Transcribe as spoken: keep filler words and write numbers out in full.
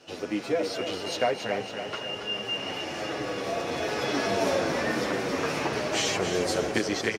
The B T S, which is the SkyTrain. It's a busy station.